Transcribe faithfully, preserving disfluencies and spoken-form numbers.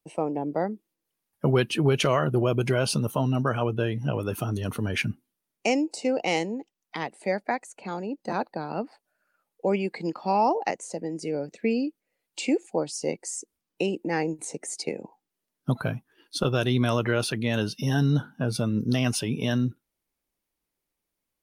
the phone number. Which which are the web address and the phone number? How would they how would they find the information? N two N at fairfax county dot gov, or you can call at seven zero three, two four six, eight nine six two. Okay. So that email address again is N as in Nancy, N